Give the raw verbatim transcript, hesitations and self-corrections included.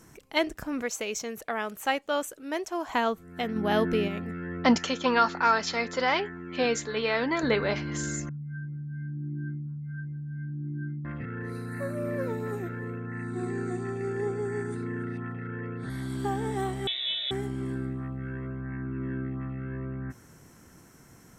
and conversations around sight loss, mental health and well-being. And kicking off our show today, here's Leona Lewis.